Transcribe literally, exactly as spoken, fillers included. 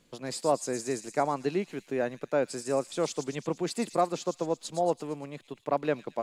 Важная ситуация здесь для команды Liquid, и они пытаются сделать все, чтобы не пропустить. Правда, что-то вот с Молотовым у них тут проблемка